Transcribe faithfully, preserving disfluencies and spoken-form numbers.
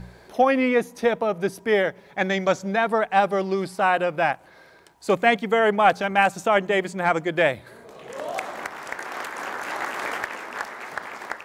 pointiest tip of the spear, and they must never, ever lose sight of that. So thank you very much. I'm Master Sergeant Davidson. Have a good day.